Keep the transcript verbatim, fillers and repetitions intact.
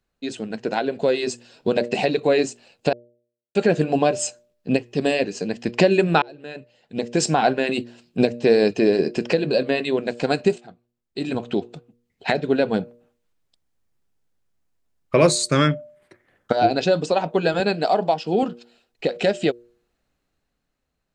وانك تتعلم كويس وانك تحل كويس. ففكره في الممارسه، انك تمارس، انك تتكلم مع المان، انك تسمع الماني، انك ت- ت- تتكلم الالماني، وانك كمان تفهم ايه اللي مكتوب. الحاجات دي كلها مهمه. خلاص تمام. فانا شايف بصراحه بكل امانه ان اربع شهور ك- كافيه.